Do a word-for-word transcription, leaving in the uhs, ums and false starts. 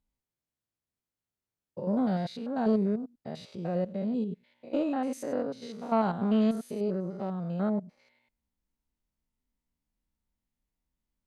Pô, mano, acho que vale, viu? Acho que vale a pena ir. Ei, mas se eu te falar, amanhã cedo, eu vou falar amanhã.